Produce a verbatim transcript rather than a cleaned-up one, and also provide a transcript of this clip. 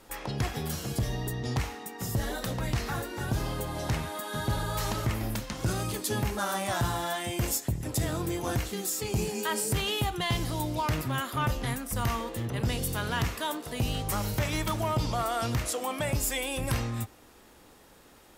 Celebrate our love. Look into my eyes and tell me what you see. I see a man who warms my heart and soul and makes my life complete. My favorite woman, so amazing.